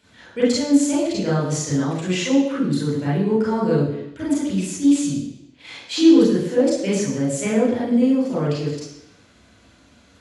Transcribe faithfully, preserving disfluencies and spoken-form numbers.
returned safely to Galveston after a short cruise with valuable cargo, principally specie. She was the first vessel that sailed under the authority of